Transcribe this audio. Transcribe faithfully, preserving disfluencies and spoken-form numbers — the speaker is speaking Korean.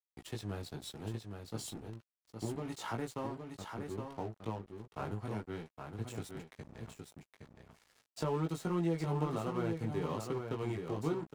최지만 선수는 최지만 선수는 몸 관리 잘해서 몸 관리 잘해서 더욱더 많은 활약을 많은 해주셨으면 좋겠네요. 해주셨으면 좋겠네요. 자, 오늘도 새로운 이야기를 한번 나눠봐야 할 텐데요. 새롭다방이 뽑은